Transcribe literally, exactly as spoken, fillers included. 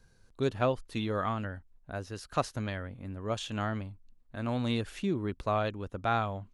Good health to your honor, as is customary in the Russian army, and only a few replied with a bow.